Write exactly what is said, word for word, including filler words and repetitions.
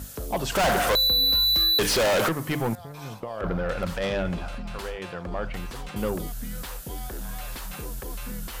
I'll describe it for you. It's uh, a group of people in colonial garb, and they're in a band parade. They're marching. No.